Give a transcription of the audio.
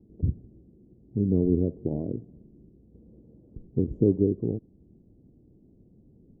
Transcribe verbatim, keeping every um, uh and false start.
We know we have flaws. We're so grateful